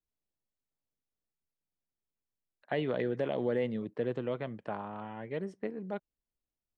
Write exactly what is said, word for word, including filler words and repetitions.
ايوه ايوه، ده الاولاني، والتالت اللي هو كان بتاع جاريس بيل الباك.